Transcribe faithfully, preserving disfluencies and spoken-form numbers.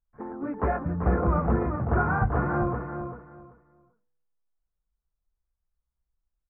We got to do what we were trying to do.